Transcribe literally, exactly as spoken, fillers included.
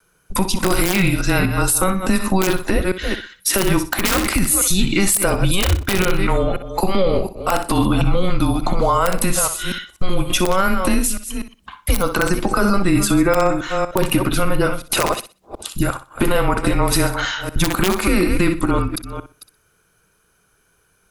un poquito heavy, o sea, bastante fuerte. O sea, yo creo que sí está bien, pero no como a todo el mundo, como antes, mucho antes, en otras épocas donde eso era cualquier persona ya, chao, ya, pena de muerte, no, o sea, yo creo que de pronto